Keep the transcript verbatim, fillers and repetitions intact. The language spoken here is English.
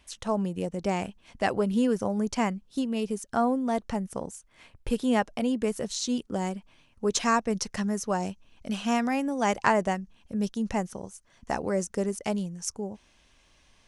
told me the other day that when he was only ten, he made his own lead pencils, picking up any bits of sheet lead which happened to come his way, and hammering the lead out of them and making pencils that were as good as any in the school.